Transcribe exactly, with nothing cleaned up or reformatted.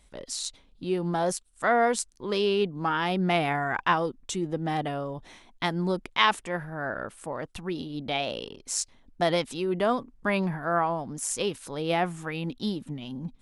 breakfast, you must first lead my mare out to the meadow and look after her for three days. But if you don't bring her home safely every evening,